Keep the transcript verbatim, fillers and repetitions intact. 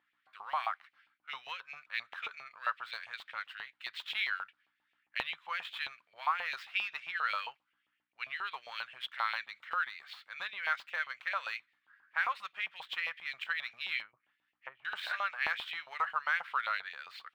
The Rock, who wouldn't and couldn't represent his country, gets cheered, and you question, why is he the hero when you're the one who's kind and courteous? And then you ask Kevin Kelly, how's the people's champion treating you? Has your son asked you what a hermaphrodite is?